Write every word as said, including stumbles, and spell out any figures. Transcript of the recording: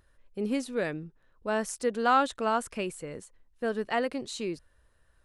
In his room were stood large glass cases filled with elegant shoes.